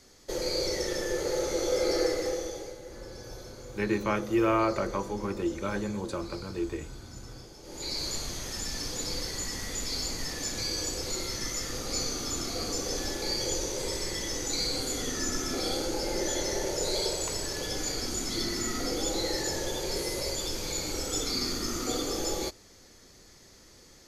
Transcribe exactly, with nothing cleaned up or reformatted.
你哋快啲啦！大舅父佢哋而家喺欣澳站等緊你哋。